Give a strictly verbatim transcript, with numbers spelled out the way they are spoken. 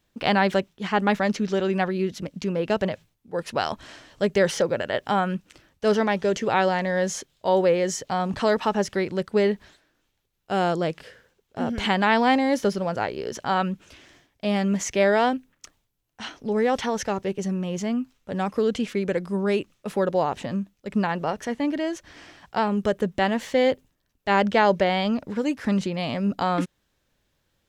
And I've like had my friends who literally never use do makeup and it works well. Like they're so good at it. Um, those are my go-to eyeliners always. Um, ColourPop has great liquid, uh, like uh, mm-hmm. pen eyeliners. Those are the ones I use. Um, and mascara, L'Oreal Telescopic is amazing, but not cruelty-free, but a great affordable option. Like nine bucks, I think it is. Um, but the Benefit Bad Gal Bang, really cringy name. Um,